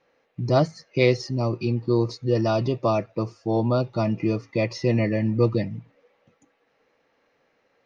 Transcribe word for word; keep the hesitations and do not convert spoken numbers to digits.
Thus Hesse now includes the larger part of the former county of Katzenelnbogen.